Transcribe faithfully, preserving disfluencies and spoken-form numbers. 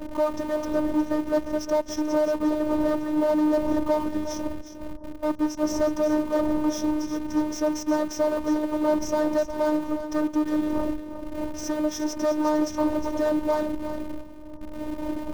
Continental buffet breakfast options are available every morning at the accommodations. A business center and vending machines with drinks and snacks are available on site at nine with ten to deliver. Salish is ten miles from the hotel line.